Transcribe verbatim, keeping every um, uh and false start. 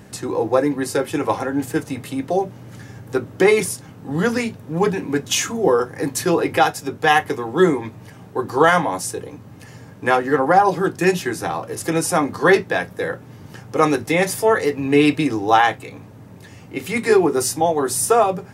to a wedding reception of one hundred fifty people, the bass really wouldn't mature until it got to the back of the room where Grandma's sitting. Now you're going to rattle her dentures out. It's going to sound great back there. But on the dance floor, it may be lacking. If you go with a smaller sub,